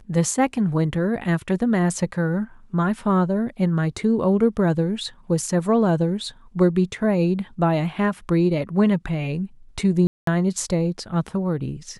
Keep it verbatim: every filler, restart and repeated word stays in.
The second winter after the massacre, my father and my two older brothers, with several others, were betrayed by a half-breed at Winnipeg to the United States authorities.